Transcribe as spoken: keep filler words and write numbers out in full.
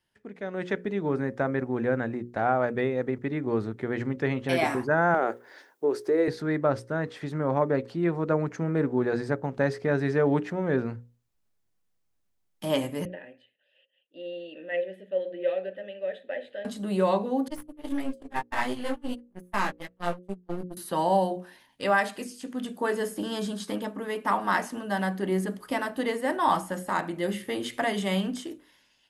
Porque à noite é perigoso, né? Tá mergulhando ali e tal, é bem, é bem perigoso. Que eu vejo muita gente, né, depois, É. ah, gostei, suei bastante, fiz meu hobby aqui, eu vou dar um último mergulho. Às vezes acontece que às vezes é o último mesmo. É verdade. E, mas você falou do yoga, eu também gosto bastante do yoga, ou de simplesmente parar e ler um livro, sabe? Aplaudir o pôr do sol. Eu acho que esse tipo de coisa, assim, a gente tem que aproveitar ao máximo da natureza, porque a natureza é nossa, sabe? Deus fez pra gente.